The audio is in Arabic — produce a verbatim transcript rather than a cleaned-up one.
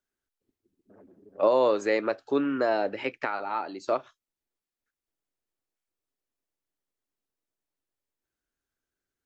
اه، زي ما تكون ضحكت على عقلي، صح؟